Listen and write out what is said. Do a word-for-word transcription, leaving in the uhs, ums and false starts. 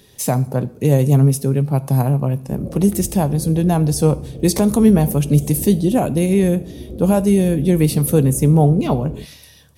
exempel genom historien på att det här har varit en politisk tävling. Som du nämnde, så Ryssland kom ju med först nittiofyra. Det är ju, då hade ju Eurovision funnits i många år.